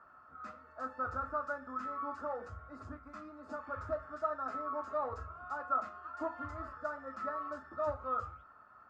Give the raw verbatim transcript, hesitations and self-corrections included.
Es wird besser, wenn du Lego kaufst. Ich picke ihn, ich hab halt Sex mit einer Hero-Braut. Alter, guck wie ich deine Gang missbrauche.